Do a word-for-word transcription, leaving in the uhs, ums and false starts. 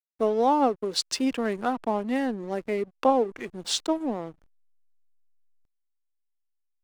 The log was teetering up on end like a boat in a storm.